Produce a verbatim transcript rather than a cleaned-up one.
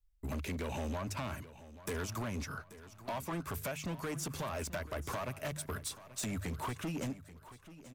One can go home on time. There's Grainger, offering professional-grade supplies backed by product experts, so you can quickly and